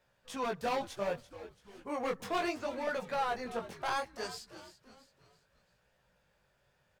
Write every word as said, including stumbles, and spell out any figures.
to adulthood. We're putting the Word of God into practice.